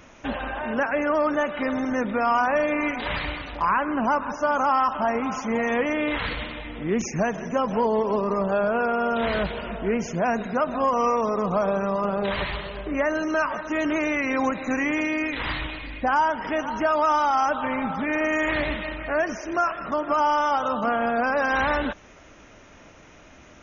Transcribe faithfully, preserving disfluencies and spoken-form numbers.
لعيونك من بعيد عنها بصراحة شيء يشهد قبورها يشهد قبورها يا المعتني وتريد تاخذ جوابي فيك اسمع خبرها